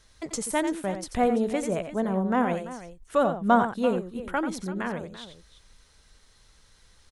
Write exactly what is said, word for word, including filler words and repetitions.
to send Fred to pay me a visit when I were married, for, mark you, he promised me marriage.